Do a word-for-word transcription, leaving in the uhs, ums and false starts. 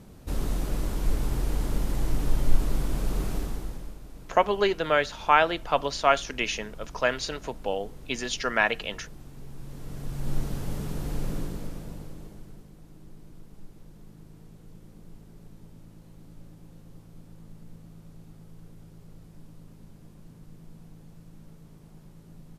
Probably the most highly publicised tradition of Clemson football is its dramatic entry.